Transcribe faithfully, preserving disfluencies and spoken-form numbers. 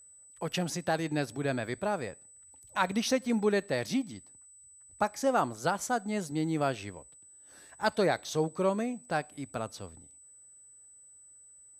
o čem si tady dnes budeme vyprávět, a když se tím budete řídit, pak se vám zásadně změní váš život. A to jak soukromý, tak i pracovní.